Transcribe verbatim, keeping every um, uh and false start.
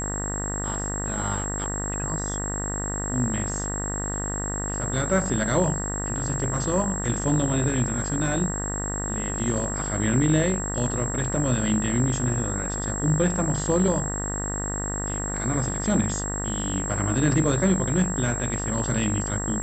hasta más o menos un mes. Esa plata se la acabó. Entonces, ¿qué pasó? El Fondo Monetario Internacional le dio a Javier Milei otro préstamo de veinte mil millones de dólares. O sea, un préstamo solo eh, para ganar las elecciones y para mantener el tipo de cambio, porque no es plata que se va a usar en infraestructura.